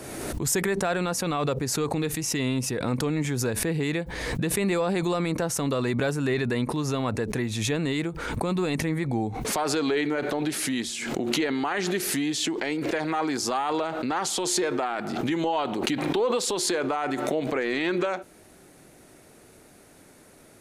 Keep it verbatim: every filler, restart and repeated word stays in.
O secretário nacional da Pessoa com Deficiência, Antônio José Ferreira, defendeu a regulamentação da Lei Brasileira da Inclusão até três de janeiro, quando entra em vigor. Fazer lei não é tão difícil. O que é mais difícil é internalizá-la na sociedade, de modo que toda a sociedade compreenda